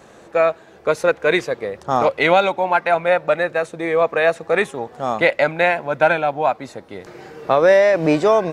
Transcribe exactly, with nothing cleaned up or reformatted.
કસરત કરી શકે. તો એવા લોકો માટે અમે બને ત્યાં સુધી એવા પ્રયાસો કરીશું કે એમને વધારે લાભો આપી શકીએ. હવે બીજો